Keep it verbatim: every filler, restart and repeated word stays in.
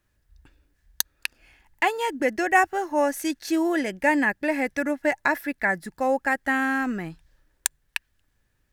Enye gbedoɖaƒexɔ si tsiwo le Ghana kple ɣetoɖoƒe Afrika dukɔwo katã me.